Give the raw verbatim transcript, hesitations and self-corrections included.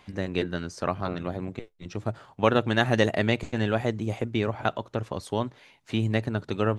جدا جدا الصراحة ان الواحد ممكن يشوفها. وبرضك من احد الاماكن الواحد يحب يروحها اكتر في اسوان، في هناك انك تجرب